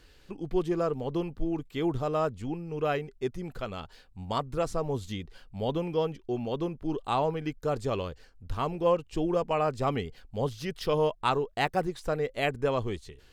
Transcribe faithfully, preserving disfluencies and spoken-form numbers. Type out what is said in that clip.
উপজেলার মদনপুর, কেওঢালা, জুন নুরাইন এতিমখানা, মাদ্রাসা মসজিদ, মদনগঞ্জ ও মদনপুর আওয়ামী লীগ কার্যালয়, ধামগড় চৌরাপাড়া জামে মসজিদসহ আরো একাধিক স্থানে অ্যাড দেওয়া হয়েছে